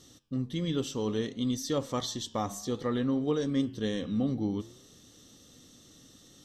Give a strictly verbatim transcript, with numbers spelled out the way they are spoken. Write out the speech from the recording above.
Un timido sole iniziò a farsi spazio tra le nuvole mentre Mongoose